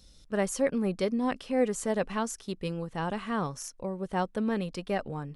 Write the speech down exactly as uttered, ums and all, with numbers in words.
But I certainly did not care to set up housekeeping without a house or without the money to get one.